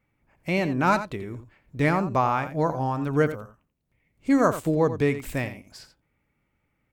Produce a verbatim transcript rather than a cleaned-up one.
and not do down by or on the river. Here are four big things.